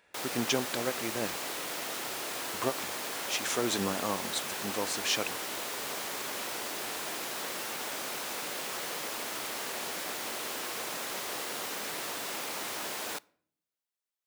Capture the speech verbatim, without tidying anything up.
We can jump directly there. Abruptly, she froze in my arms with a convulsive shudder.